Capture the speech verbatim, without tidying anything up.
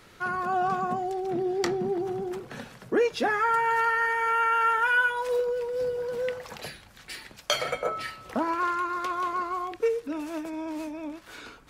Reach out. I'll be there.